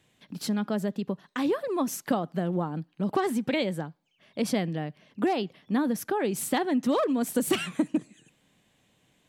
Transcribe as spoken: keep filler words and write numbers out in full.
Dice una cosa tipo I almost caught that one, l'ho quasi presa. E Chandler, great, now the score is seven to almost a seven.